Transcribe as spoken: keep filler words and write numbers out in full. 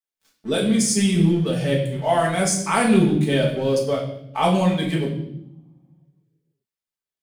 Let me see who the heck you are. And that's, I knew who Kev was, but I wanted to give a